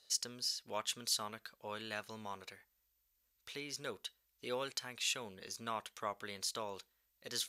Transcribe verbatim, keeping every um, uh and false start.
Systems Watchman Sonic oil level monitor. Please note, the oil tank shown is not properly installed. It is